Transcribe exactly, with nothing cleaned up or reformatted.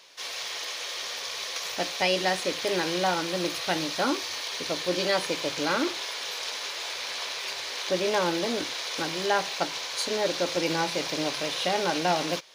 இப்போ தயிர்லாம் சேர்த்து நல்லா வந்து மிக்ஸ் பண்ணிட்டோம். இப்போ புதினா சேர்த்துக்கலாம். புதினா வந்து நல்லா பச்சைன்னு இருக்க புதினா சேர்த்துங்க. ஃப்ரெஷ்ஷாக நல்லா வந்து